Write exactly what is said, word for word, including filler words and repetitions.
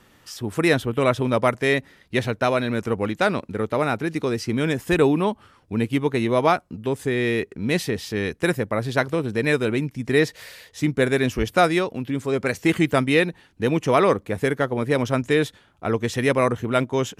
sufrían sobre todo la segunda parte, ya saltaban el Metropolitano. Derrotaban al Atlético de Simeone cero uno, un equipo que llevaba doce meses, eh, trece para ser exactos, desde enero del veintitrés, sin perder en su estadio. Un triunfo de prestigio y también de mucho valor, que acerca, como decíamos antes, a lo que sería para los rojiblancos